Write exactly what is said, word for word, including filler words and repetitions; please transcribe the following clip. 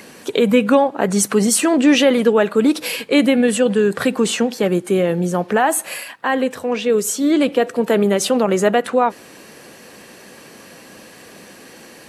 et des gants à disposition, du gel hydroalcoolique et des mesures de précaution qui avaient été mises en place. À l'étranger aussi, les cas de contamination dans les abattoirs.